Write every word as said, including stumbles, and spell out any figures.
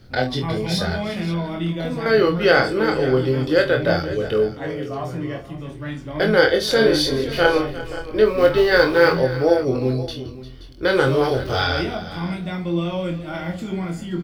agye di saa. Kumayo bi a na owodindie dada wodaw. Ɛna ɛhyɛne sinitwa no ne mmɔden a na ɔbɔ wɔ mu nti na nano ahopaa.